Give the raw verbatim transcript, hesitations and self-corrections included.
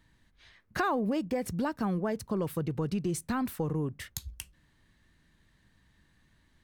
Cow wey get black and white color for the body dey stand for road.